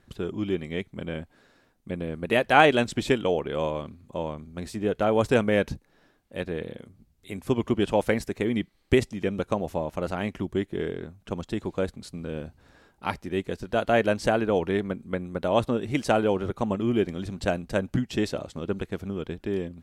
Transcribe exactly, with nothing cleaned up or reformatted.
udlænding, ikke? Men, øh, men, øh, men der, der er et eller andet specielt over det, og, og man kan sige, der, der er jo også det her med, at, at øh, en fodboldklub, jeg tror fans, der kan jo egentlig bedst lide dem, der kommer fra, fra deres egen klub, ikke? Øh, Thomas T K Christensen øh, agtigt, ikke? Altså, der, der er et eller andet særligt over det, men, men, men der er også noget helt særligt over det, der kommer en udlænding og ligesom tager en, tager en by til sig og sådan noget, dem, der kan finde ud af det. det